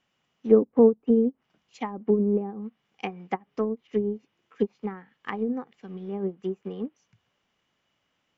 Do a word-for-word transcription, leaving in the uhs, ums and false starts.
your Poti, Chia Boon Leong, and Dato Sri Krishna. Are you not familiar with these names?